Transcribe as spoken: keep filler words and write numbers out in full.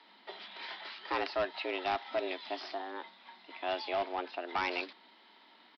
Kind of sort of tuned it up, put a new piston in it, because the old one started binding.